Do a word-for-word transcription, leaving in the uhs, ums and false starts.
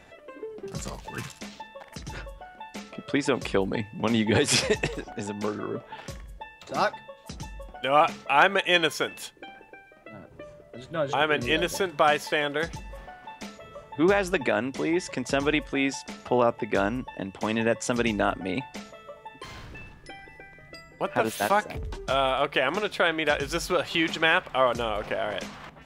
That's awkward. Please don't kill me. One of you guys is a murderer. Doc? No, I, I'm innocent. No, just, no, just I'm an innocent bystander. Who has the gun, please? Can somebody please pull out the gun and point it at somebody, not me? What How the fuck? Uh, okay, I'm gonna try and meet out. Is this a huge map? Oh, no, okay, alright.